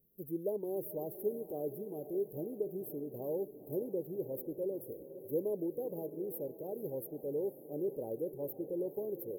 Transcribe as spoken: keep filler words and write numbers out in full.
જિલ્લામાં સ્વાસ્થ્યની કાળજી માટે ઘણી બધી સુવિધાઓ, ઘણી બધી હોસ્પિટલો છે, જેમાં મોટાભાગની સરકારી હોસ્પિટલો અને પ્રાઇવેટ હોસ્પિટલો પણ છે.